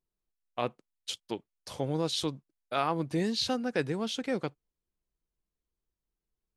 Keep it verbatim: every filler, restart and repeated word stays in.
あ、ちょっと友達と、あー、もう電車の中で電話しときゃよかった。